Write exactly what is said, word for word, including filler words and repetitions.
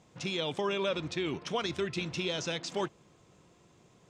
T L four eleven two, twenty thirteen T S X four.